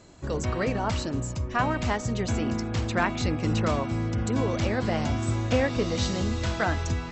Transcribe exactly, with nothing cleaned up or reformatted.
Great options: power passenger seat, traction control, dual airbags, air conditioning, front,